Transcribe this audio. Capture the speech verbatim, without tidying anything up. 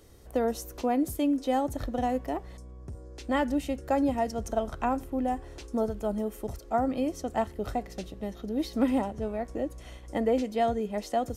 Thirst Quenching Gel te gebruiken. Na het douchen kan je huid wat droog aanvoelen, omdat het dan heel vochtarm is. Wat eigenlijk heel gek is, want je hebt net gedoucht, maar ja, zo werkt het. En deze gel die herstelt het